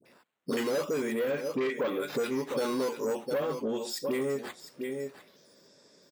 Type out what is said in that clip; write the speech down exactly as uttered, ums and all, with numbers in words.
Primero te diría que cuando estés buscando ropa, busques